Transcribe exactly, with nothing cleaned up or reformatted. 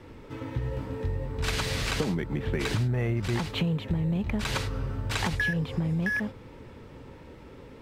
Don't make me say it. Maybe. I've changed my makeup. I've changed my makeup.